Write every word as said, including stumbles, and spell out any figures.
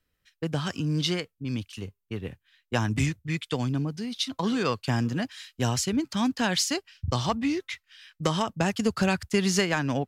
ve daha ince mimikli biri. Yani büyük büyük de oynamadığı için alıyor kendine. Yasemin tam tersi daha büyük, daha belki de karakterize, yani o